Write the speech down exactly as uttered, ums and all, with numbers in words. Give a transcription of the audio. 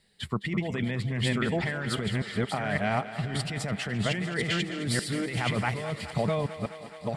For people they misgender their parents with uh, whose kids have transgender issues, they have a book called